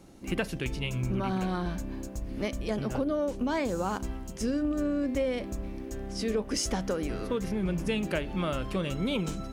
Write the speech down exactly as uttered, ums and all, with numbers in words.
下手するといちねんぶりぐらい、まあね、あのこの前は Zoom で収録したという。そうですね、前回、まあ、去年に